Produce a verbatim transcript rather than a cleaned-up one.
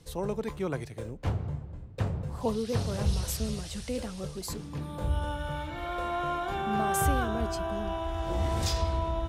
মাছৰ লগতে কিয় লাগি থাকেনো সৰুৰে পৰা মাছৰ মাজতে ডাঙৰ হৈছো মাছে আমাৰ জীৱন